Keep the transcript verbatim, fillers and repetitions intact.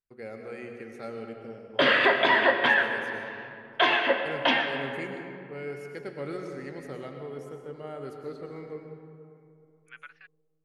Quedando ahí, quién sabe ahorita dónde qué estaré haciendo. Pero, pero en fin, pues, ¿qué te parece si seguimos hablando de este tema después, Fernando? Me parece